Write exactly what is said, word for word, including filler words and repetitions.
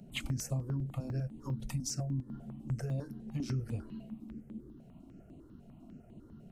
dispensável para a obtenção da ajuda.